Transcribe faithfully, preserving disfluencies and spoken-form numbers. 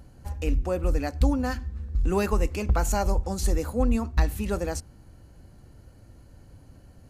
el pueblo de La Tuna, luego de que el pasado once de junio, al filo de las